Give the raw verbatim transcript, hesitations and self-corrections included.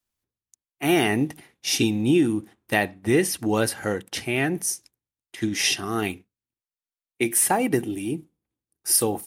And she knew that this was her chance to shine. Excitedly, Sophia